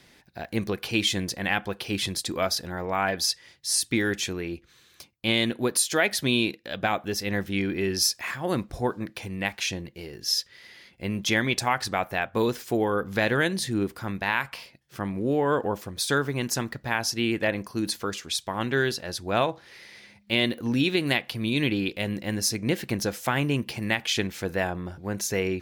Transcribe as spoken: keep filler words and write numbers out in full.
uh, implications and applications to us in our lives spiritually. And what strikes me about this interview is how important connection is. And Jeremy talks about that both for veterans who have come back from war or from serving in some capacity. That includes first responders as well. And leaving that community and, and the significance of finding connection for them once they